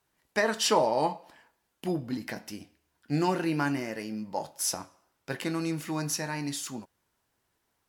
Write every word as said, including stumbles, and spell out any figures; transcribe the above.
Perciò pubblicati, non rimanere in bozza, perché non influenzerai nessuno.